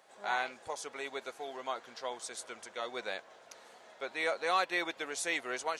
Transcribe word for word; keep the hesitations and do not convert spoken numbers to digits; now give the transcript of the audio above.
right. and possibly with the full remote control system to go with it. But the, the idea with the receiver is once